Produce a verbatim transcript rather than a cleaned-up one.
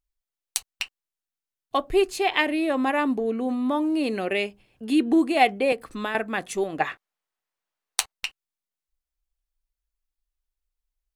Opiche ariyo marambulu mong'inore gi buge adek mar machunga.